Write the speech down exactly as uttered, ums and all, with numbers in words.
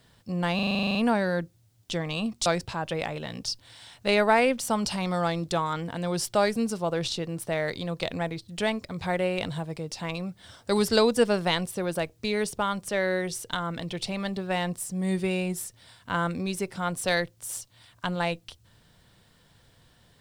nine-hour journey to South Padre Island. They arrived sometime around dawn, and there was thousands of other students there, you know, getting ready to drink and party and have a good time. There was loads of events. There was like beer sponsors, um, entertainment events, movies, um, music concerts, and like